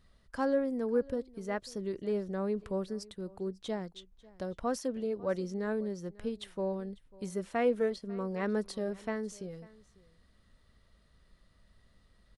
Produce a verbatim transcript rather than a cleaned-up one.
Color in the whippet is absolutely of no importance to a good judge, though possibly what is known as the peach fawn is a favorite among amateur fanciers.